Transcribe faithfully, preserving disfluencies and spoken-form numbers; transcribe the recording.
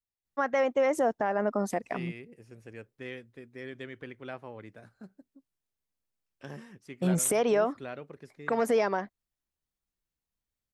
¿Más de veinte veces o estaba hablando con sarcasmo? Sí, es en serio, de, de, de, de mi película favorita. Sí, ¿En claro. Uf, serio? claro, porque es que ¿Cómo se llama?